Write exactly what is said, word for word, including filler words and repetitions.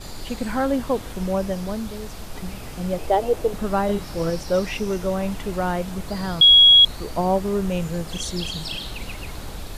She could hardly hope for more than one day's hunting, and yet that had been provided for as though she were going to ride with the hound through all the remainder of the season.